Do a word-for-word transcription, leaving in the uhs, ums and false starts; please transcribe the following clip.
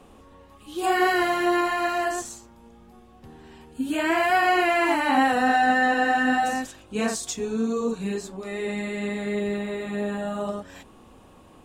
Yes. Yes. Yes to His will.